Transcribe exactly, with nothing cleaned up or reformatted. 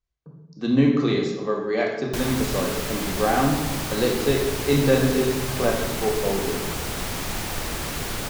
The nucleus of a reactive lymphocyte becomes round, elliptic, indented, cleft, or folded.